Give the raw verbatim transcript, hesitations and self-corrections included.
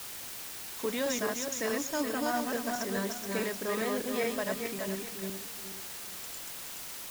Furiosa, se besa a otro amante ocasional que le provee el día para escribir.